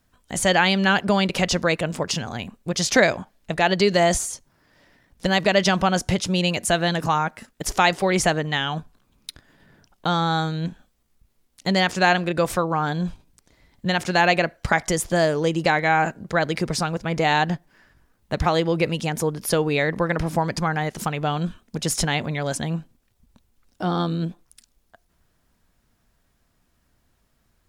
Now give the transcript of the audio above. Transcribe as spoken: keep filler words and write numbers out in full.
I said, I am not going to catch a break, unfortunately, which is true. I've got to do this. Then I've got to jump on a pitch meeting at seven o'clock. It's five forty-seven now. Um, and then after that, I'm going to go for a run. And then after that, I got to practice the Lady Gaga, Bradley Cooper song with my dad. That probably will get me canceled. It's so weird. We're going to perform it tomorrow night at the Funny Bone, which is tonight when you're listening. Um,